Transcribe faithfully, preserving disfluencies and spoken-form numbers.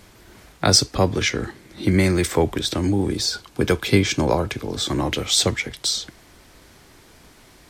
As a publisher, he mainly focused on movies, with occasional articles on other subjects.